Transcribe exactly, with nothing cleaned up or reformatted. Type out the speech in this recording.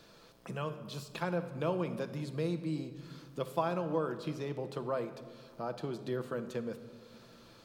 You know, just kind of knowing that these may be the final words he's able to write uh, to his dear friend Timothy.